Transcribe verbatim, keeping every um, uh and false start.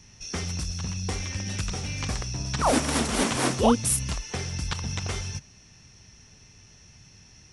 Eits.